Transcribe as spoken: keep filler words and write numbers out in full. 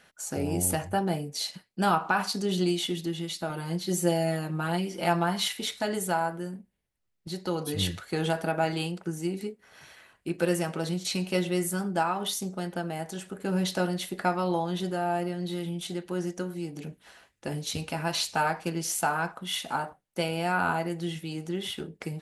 Isso aí, Então, certamente. Não, a parte dos lixos dos restaurantes é mais, é a mais fiscalizada de todas, sim. porque eu já trabalhei, inclusive, e, por exemplo, a gente tinha que às vezes andar os cinquenta metros porque o restaurante ficava longe da área onde a gente deposita o vidro. Então a gente tinha que arrastar aqueles sacos até a área dos vidros, o que